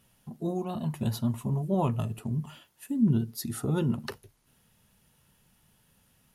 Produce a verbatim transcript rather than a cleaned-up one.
oder Entwässern von Rohrleitungen findet sie Verwendung.